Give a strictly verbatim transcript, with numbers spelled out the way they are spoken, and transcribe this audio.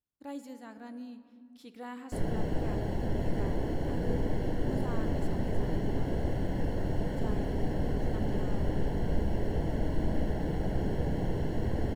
रायजो जाग्रानि खिग्रा हासुग्राफोरा मैला आरो मोजाङै सामलायजानाय नङा, जाय